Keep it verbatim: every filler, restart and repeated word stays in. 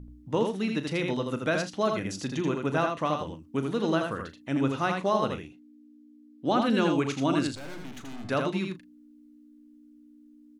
Both lead the table of the best plugins to do it without problem, with little effort, and with high quality. Want to know which one is better between W P